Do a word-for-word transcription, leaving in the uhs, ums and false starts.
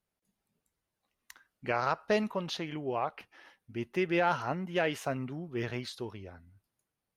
Garapen Kontseiluak betebehar handia izan du bere historian.